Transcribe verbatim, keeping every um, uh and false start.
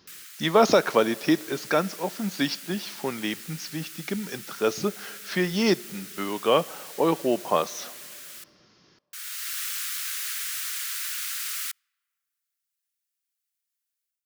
Die Wasserqualität ist ganz offensichtlich von lebenswichtigem Interesse für jeden Bürger Europas.